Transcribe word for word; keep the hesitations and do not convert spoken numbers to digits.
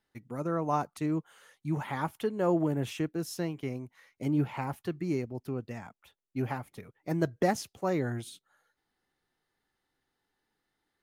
Big Brother a lot too. You have to know when a ship is sinking, and you have to be able to adapt. You have to. And the best players